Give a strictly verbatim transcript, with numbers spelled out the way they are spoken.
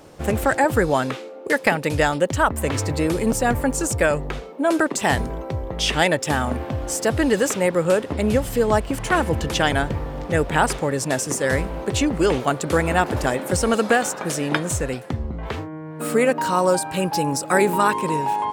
Something for everyone. We're counting down the top things to do in San Francisco. Number ten. Chinatown. Step into this neighborhood and you'll feel like you've traveled to China. No passport is necessary, but you will want to bring an appetite for some of the best cuisine in the city. Frida Kahlo's paintings are evocative,